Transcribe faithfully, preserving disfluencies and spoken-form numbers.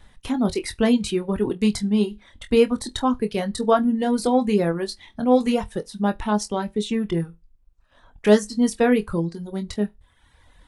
cannot explain to you what it would be to me to be able to talk again to one who knows all the errors and all the efforts of my past life as you do. Dresden is very cold in the winter.